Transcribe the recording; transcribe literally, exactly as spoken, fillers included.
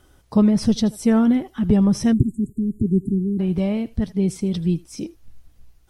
Come associazione abbiamo sempre cercato di trovare idee per dei servizi.